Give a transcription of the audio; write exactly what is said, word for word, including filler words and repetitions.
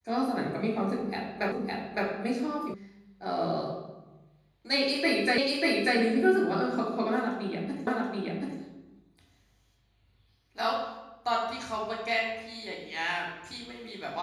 ก็สมัยนั้นก็มีความรู้สึกแอบแบบแอบแบบไม่ชอบอยู่เอ่อในอีกแต่อีกใจอีกแต่อีกใจหนึ่งที่ก็รู้สึกว่าเออเขาเขาก็น่ารักดีอะน่ารักดีอะแล้วตอนที่เขามาแกล้งพี่อย่างเงี้ยพี่ไม่มีแบบว่า